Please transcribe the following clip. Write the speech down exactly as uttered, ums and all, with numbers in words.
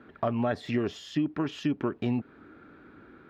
unless you're super, super in